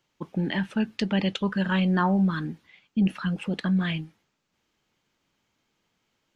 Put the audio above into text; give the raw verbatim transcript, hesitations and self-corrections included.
erfolgte bei der Druckerei Naumann in Frankfurt am Main.